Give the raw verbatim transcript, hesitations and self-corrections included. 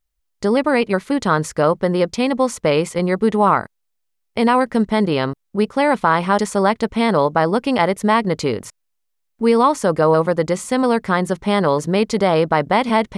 Deliberate your futon scope and the obtainable space in your boudoir. In our compendium, we clarify how to select a panel by looking at its magnitudes. We'll also go over the dissimilar kinds of panels made today by Bedhead